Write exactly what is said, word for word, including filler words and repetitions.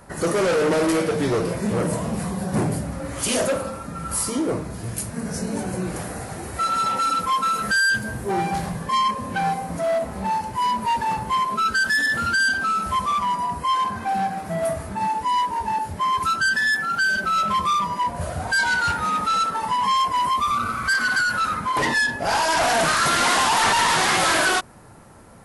Tócalo, hermano, yo te pido otro. Sí, a tocar. Sí, no. Sí, sí, sí.